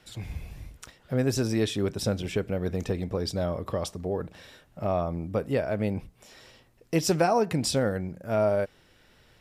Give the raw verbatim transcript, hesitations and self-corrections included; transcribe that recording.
I mean, this is the issue with the censorship and everything taking place now across the board. Um, but yeah, I mean, it's a valid concern. Uh,